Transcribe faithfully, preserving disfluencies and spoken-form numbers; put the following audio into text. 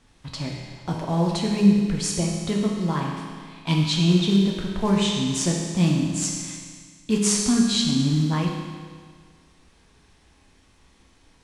of altering the perspective of life and changing the proportions of things, its function in light